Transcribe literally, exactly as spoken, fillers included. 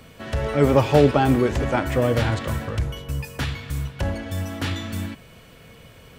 over the whole bandwidth that that driver has to operate.